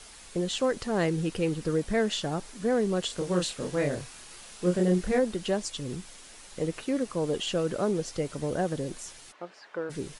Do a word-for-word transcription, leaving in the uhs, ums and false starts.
In a short time he came to the repair shop, very much the worse for wear, with an impaired digestion and a cuticle that showed unmistakable evidence of scurvy.